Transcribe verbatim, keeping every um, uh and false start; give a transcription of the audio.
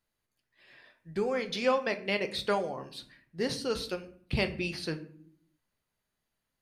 During geomagnetic storms, this system can be severely altered.